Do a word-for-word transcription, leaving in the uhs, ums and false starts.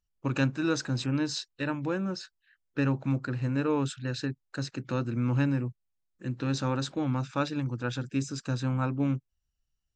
porque antes las canciones eran buenas, pero como que el género solía ser casi que todas del mismo género. Entonces ahora es como más fácil encontrarse artistas que hacen un álbum